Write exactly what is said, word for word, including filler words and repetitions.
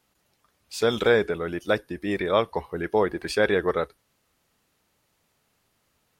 Sel reedel olid Läti piiril alkoholipoodides järjekorrad.